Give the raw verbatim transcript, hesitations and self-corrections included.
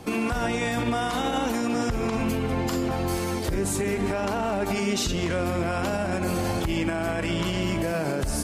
나의 마음은 되새가기 싫어하는 이날이 갔어.